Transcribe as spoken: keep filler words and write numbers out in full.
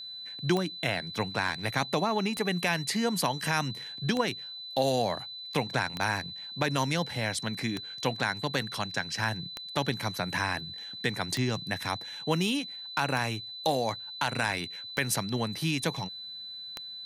ด้วย and ตรงกลางนะครับแต่ว่าวันนี้จะเป็นการเชื่อมสองคำด้วย or ตรงกลางบ้าง binomial pairs มันคือตรงกลางต้องเป็น conjunction ต้องเป็นคำสันธานเป็นคำเชื่อมนะครับวันนี้อะไร or อะไรเป็นสำนวนที่เจ้าของ